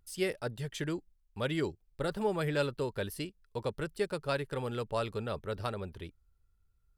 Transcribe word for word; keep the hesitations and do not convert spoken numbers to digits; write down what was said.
ఎ అధ్యక్షుడు మరియు ప్రథమ మహిళలతో కలిసి ఒక ప్రత్యేక కార్యక్రమంలో పాల్గొన్న ప్రధానమంత్రి